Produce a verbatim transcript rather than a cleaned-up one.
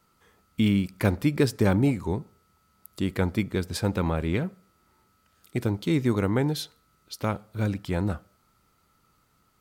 Οι Cantigas de Amigo και οι Cantigas de Santa Maria ήταν και οι δύο γραμμένες στα γαλλικιανά.